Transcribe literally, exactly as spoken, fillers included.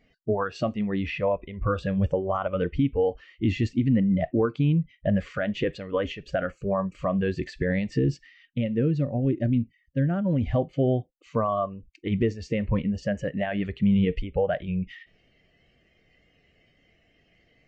or something where you show up in person with a lot of other people, is just even the networking and the friendships and relationships that are formed from those experiences. And those are always, I mean, they're not only helpful from a business standpoint in the sense that now you have a community of people that you can